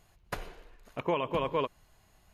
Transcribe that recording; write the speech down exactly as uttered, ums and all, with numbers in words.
הכל, הכל, הכל.